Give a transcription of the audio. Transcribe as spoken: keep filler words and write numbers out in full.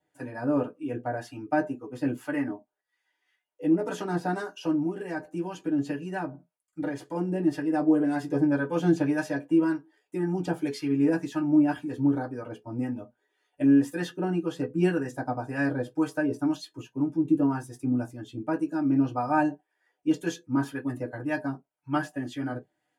acelerador y el parasimpático, que es el freno, en una persona sana son muy reactivos, pero enseguida responden, enseguida vuelven a la situación de reposo, enseguida se activan, tienen mucha flexibilidad y son muy ágiles, muy rápidos respondiendo. En el estrés crónico se pierde esta capacidad de respuesta y estamos pues, con un puntito más de estimulación simpática, menos vagal, y esto es más frecuencia cardíaca, más tensión arterial,